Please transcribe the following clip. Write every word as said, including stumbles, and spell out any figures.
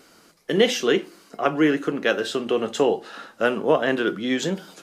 Initially I really couldn't get this undone at all, and what I ended up using